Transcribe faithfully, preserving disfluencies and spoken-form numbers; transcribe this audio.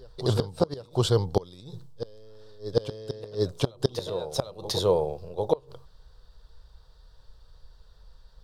Δεν θα διαρκούσε πολύ. Θα αναπούττεις ο κόκκος.